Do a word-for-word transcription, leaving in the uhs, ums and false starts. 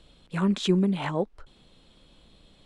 beyond human help?